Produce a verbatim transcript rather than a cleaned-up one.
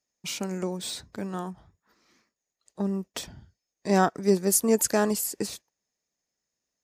schon los, genau. Und ja, wir wissen jetzt gar nicht, ich